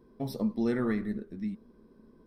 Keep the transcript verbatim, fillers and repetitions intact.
almost obliterated the